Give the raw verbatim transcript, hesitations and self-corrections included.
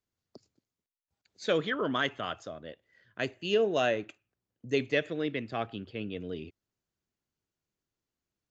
So here are my thoughts on it. I feel like they've definitely been talking Kang and Lee.